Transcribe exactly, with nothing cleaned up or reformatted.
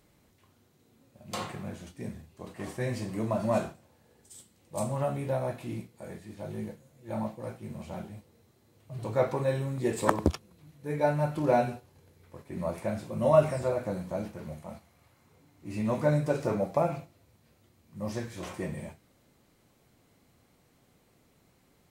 que no se sostiene, porque este encendido manual. Vamos a mirar aquí, a ver si sale llama por aquí, no sale. Va a tocar ponerle un inyector de gas natural, porque no alcanza, no va a alcanzar a calentar el termopar. Y si no calienta el termopar, no se sostiene. ¿eh?